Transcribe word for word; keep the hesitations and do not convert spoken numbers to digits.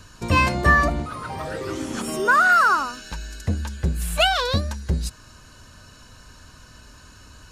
Small. Sing.